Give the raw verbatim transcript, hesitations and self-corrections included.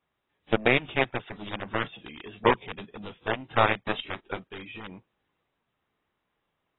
The main campus of the university is located in the Fengtai district of Beijing.